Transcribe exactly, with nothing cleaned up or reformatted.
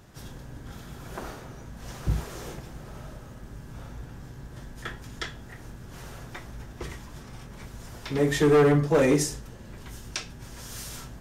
Make sure they're in place.